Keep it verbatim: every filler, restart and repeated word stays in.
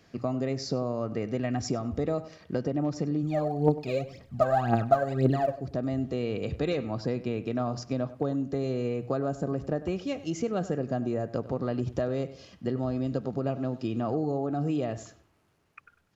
el Congreso de, de la Nación, pero lo tenemos en línea, Hugo, que va, va a develar justamente, esperemos, eh, que, que, nos, que nos cuente cuál va a ser la estrategia y si él va a ser el candidato por la lista B del Movimiento Popular Neuquino. Hugo, buenos días.